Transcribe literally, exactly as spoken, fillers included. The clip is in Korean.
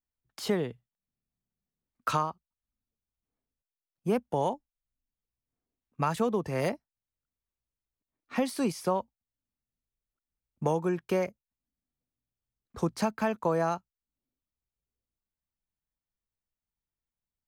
칠. 가. 예뻐? 마셔도 돼? 할 수 있어? 먹을게. 도착할 거야.